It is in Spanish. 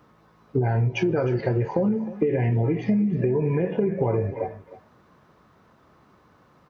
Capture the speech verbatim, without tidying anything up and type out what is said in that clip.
La anchura del callejón era en origen de un metro y cuarenta.